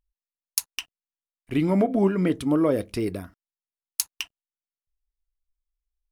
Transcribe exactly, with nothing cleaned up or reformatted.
Ring'o mobul mit moloyo ateda.